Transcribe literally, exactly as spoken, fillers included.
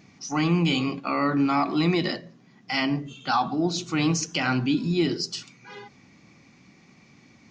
Stringing are not limited, and double strings can be used.